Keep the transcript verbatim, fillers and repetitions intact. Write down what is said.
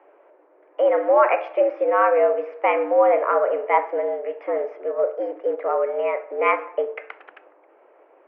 In a more extreme scenario, we spend more than our investment returns. We will eat into our nest egg.